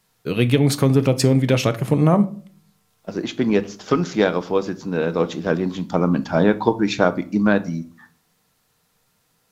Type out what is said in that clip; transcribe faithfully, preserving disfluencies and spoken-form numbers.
Regierungskonsultationen wieder stattgefunden haben? Also ich bin jetzt fünf Jahre Vorsitzender der deutsch-italienischen Parlamentariergruppe. Ich habe immer die